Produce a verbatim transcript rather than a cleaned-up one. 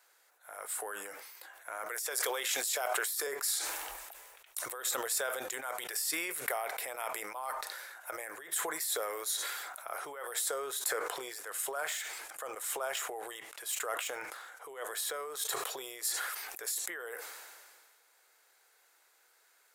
uh, for you. Uh, but it says Galatians chapter six, verse number seven, do not be deceived. God cannot be mocked. A man reaps what he sows. Uh, whoever sows to please their flesh, from the flesh will reap destruction. Whoever sows to please the Spirit